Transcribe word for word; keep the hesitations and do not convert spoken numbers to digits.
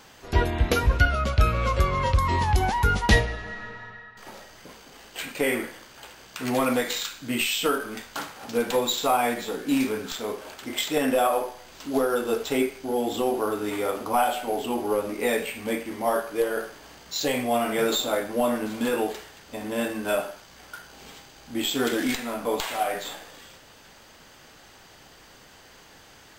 Okay, we want to make be certain that both sides are even, so extend out where the tape rolls over, the uh, glass rolls over on the edge, and make your mark there. Same one on the other side, one in the middle, and then uh, be sure they're even on both sides.